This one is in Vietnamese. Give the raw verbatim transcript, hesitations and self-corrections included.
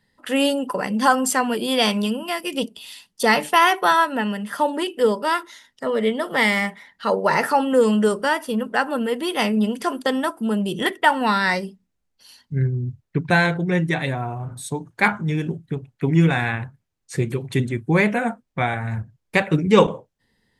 riêng của bản thân, xong rồi đi làm những ờ, cái việc trái pháp á, mà mình không biết được á, xong rồi đến lúc mà hậu quả không lường được á thì lúc đó mình mới biết là những thông tin đó của mình bị lít ra ngoài. Ừ. Chúng ta cũng nên dạy ờ, số cách như giống giống như là sử dụng trình duyệt web đó và cách ứng dụng